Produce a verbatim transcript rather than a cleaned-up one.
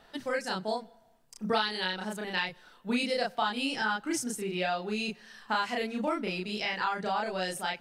For example, Brian and I, my husband and I, we did a funny uh, Christmas video. We uh, had a newborn baby, and our daughter was like